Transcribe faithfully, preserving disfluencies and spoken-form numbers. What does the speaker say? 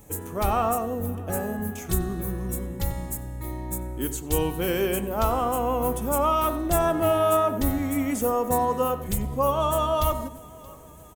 proud and true. It's woven out of memories of all the people